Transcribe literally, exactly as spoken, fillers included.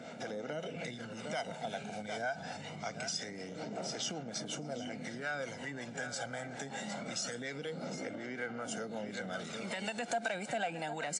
celebrar e invitar a la comunidad a que se, se sume, se sume a las actividades, las vive intensamente y celebre el vivir en una ciudad como Villa María. Intendente, está prevista la inauguración